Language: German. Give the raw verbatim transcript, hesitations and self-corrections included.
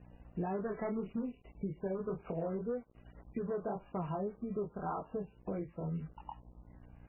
Leider kann ich nicht dieselbe Freude über das Verhalten des Rates äußern.